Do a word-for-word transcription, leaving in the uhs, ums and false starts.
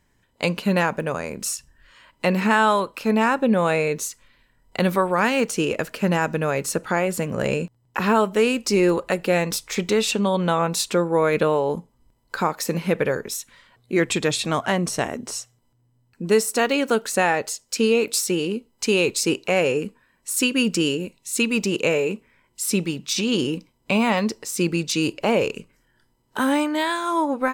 and cannabinoids, and how cannabinoids and a variety of cannabinoids, surprisingly, how they do against traditional non-steroidal COX inhibitors, your traditional N SAIDs. This study looks at T H C, T H C A, C B D, C B D A, C B G, and C B G A. I know,